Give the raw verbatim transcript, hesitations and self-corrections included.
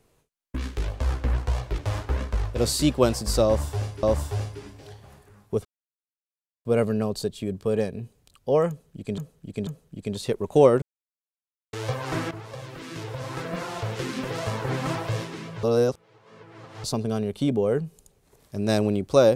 It'll sequence itself with whatever notes that you would put in, or you can you can you can just hit record. Something on your keyboard, and then when you play,